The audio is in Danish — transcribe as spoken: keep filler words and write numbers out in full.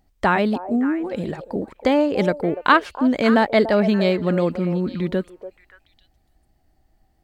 dejlig uge, eller god dag, eller god aften, eller alt afhængig af, hvornår du nu lytter